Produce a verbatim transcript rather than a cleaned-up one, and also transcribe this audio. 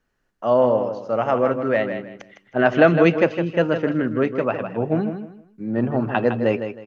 اه الصراحة برضو يعني، انا افلام بويكا في كذا فيلم البويكا بحبهم، منهم حاجات زي